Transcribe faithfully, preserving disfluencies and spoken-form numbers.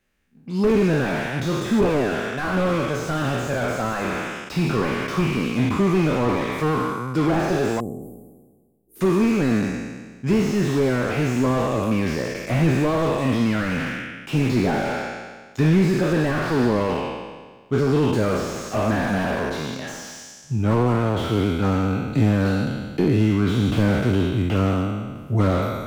Late in the night, until two a.m., not knowing if the sun had set outside, tinkering, tweaking, improving the organ for the rest of his life. For Leland, this is where his love of music and his love of engineering came together. The music of the natural world with a little dose of mathematical genius. No one else would have done it, and he was intended to be done well.